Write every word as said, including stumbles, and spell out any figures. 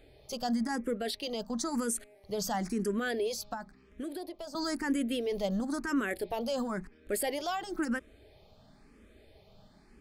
si kandidat për Bashkinë e Kuçovës, ndërsa Altin Tumani, SPAK, nuk do t'i pezulloj kandidimin dhe nuk do t'a marrë të pandehur. Për Sarillarin, kryebashkiaria